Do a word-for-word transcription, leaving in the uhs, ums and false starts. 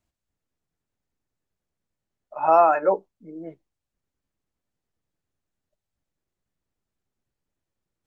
हाँ हेलो। हम्म,